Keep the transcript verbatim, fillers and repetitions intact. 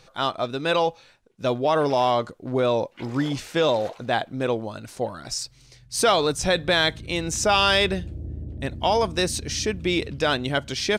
out of the middle, the waterlog will refill that middle one for us. So let's head back inside, and all of this should be done. You have to shift